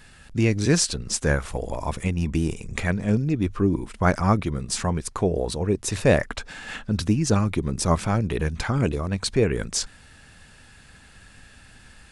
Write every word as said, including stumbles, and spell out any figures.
The existence, therefore, of any being can only be proved by arguments from its cause or its effect, and these arguments are founded entirely on experience.